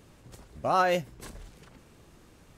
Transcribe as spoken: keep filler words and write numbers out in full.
Bye.